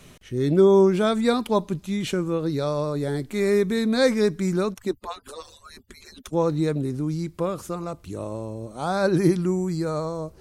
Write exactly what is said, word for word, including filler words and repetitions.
Chez nous, j'avions trois petits chevriots, y a un qui est maigre et puis l'autre qui est pas gras, et puis le troisième, les ouillis part sans la pia. Alléluia.